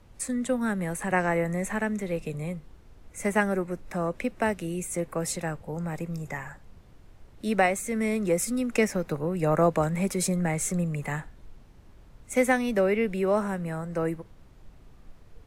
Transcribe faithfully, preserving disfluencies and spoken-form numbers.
순종하며 살아가려는 사람들에게는 세상으로부터 핍박이 있을 것이라고 말입니다. 이 말씀은 예수님께서도 여러 번 해주신 말씀입니다. 세상이 너희를 미워하면 너희